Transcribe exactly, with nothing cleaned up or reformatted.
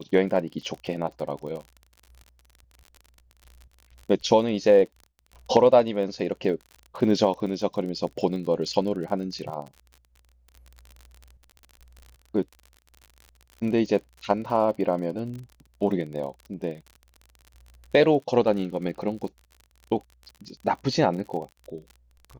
여행 다니기 좋게 해놨더라고요. 근데 저는 이제 걸어 다니면서 이렇게 흐느적 흐느적 거리면서 보는 거를 선호를 하는지라. 그 근데 이제 단합이라면은 모르겠네요. 근데 때로 걸어 다니는 거면 그런 것도 이제 나쁘진 않을 것 같고.